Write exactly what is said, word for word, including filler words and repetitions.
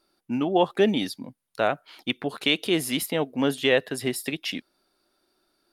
no organismo, tá? E por que que existem algumas dietas restritivas?